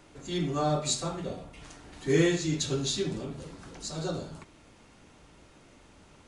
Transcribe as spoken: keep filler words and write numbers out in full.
이 문화 비슷합니다. 돼지 전시 문화입니다. 싸잖아요.